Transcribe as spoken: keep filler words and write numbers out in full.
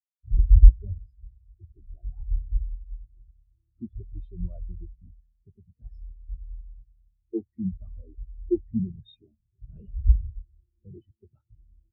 Tout ce qui chez moi avait vécu, c'était du passé. Aucune parole, aucune émotion, rien. Elle est juste partie.